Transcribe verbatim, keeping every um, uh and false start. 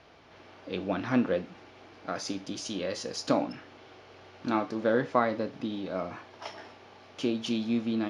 a one hundred uh, C T C S S tone. Now to verify that the uh, K G U V